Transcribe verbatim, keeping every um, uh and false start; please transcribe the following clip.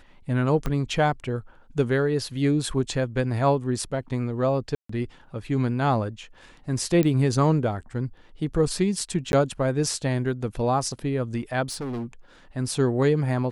In an opening chapter, the various views which have been held respecting the relativity of human knowledge, and stating his own doctrine, he proceeds to judge by this standard the philosophy of the Absolute and Sir William Hamilton